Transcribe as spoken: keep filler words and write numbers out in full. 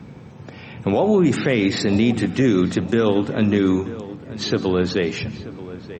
And what will we face and need to do to build a new civilization?